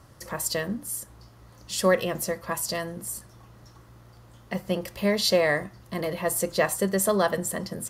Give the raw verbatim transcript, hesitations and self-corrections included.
questions, short answer questions, a think, pair, share, and it has suggested this eleven sentence